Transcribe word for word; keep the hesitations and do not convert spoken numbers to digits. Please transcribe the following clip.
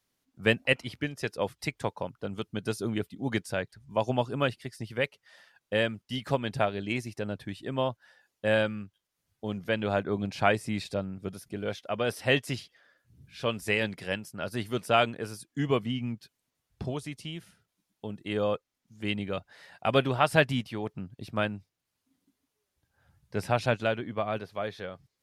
wenn Ed Ich Bin's jetzt auf TikTok kommt, dann wird mir das irgendwie auf die Uhr gezeigt. Warum auch immer, ich krieg's nicht weg. Ähm, die Kommentare lese ich dann natürlich immer. Ähm, und wenn du halt irgendeinen Scheiß siehst, dann wird es gelöscht. Aber es hält sich schon sehr in Grenzen. Also ich würde sagen, es ist überwiegend positiv und eher weniger. Aber du hast halt die Idioten. Ich meine, das hast halt leider überall, das weiß ich ja.